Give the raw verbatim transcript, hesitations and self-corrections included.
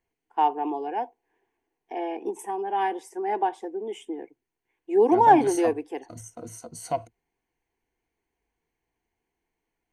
kavram olarak e, insanları ayrıştırmaya başladığını düşünüyorum. Yorum ya ayrılıyor sap, bir kere. Sap, sap,